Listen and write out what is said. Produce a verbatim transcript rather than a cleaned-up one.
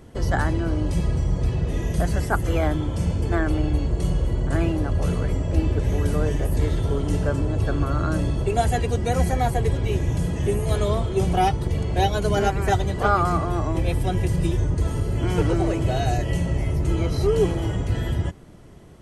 Sa ano eh, sa sasakyan namin. Ay, naku Lord. Thank you po Lord. At Diyos ko, hindi kami natamaan. Yung nasa likod, meron sa nasa likod eh. Yung ano, yung truck. Kaya nga dumalapit sa akin yung truck. Oo, oo, oo. Yung F one fifty. Mm-hmm. Oh my God. Yes.